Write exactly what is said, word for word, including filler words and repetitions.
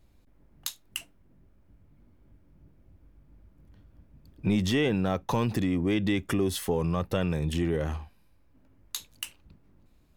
Niger na country wey dey close for northern Nigeria.